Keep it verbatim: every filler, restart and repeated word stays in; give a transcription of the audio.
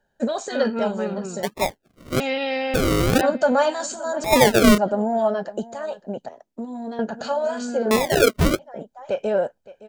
過ごせるって思いますよ。へー。ほんとマイナス何十度とかだともうなんか痛いみたいな。もうなんか顔出してる目が痛いっていう